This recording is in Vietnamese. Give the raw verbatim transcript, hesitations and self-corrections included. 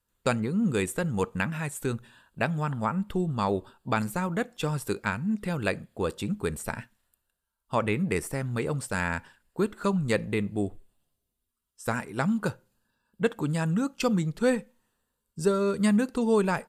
Toàn những người dân một nắng hai sương đã ngoan ngoãn thu màu, bàn giao đất cho dự án theo lệnh của chính quyền xã. Họ đến để xem mấy ông già quyết không nhận đền bù. Dại lắm cơ, đất của nhà nước cho mình thuê. Giờ nhà nước thu hồi lại